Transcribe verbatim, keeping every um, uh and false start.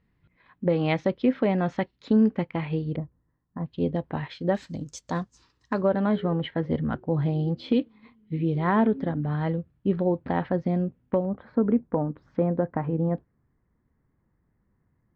Bem, essa aqui foi a nossa quinta carreira, aqui da parte da frente, tá? Agora, nós vamos fazer uma corrente, virar o trabalho e voltar fazendo ponto sobre ponto, sendo a carreirinha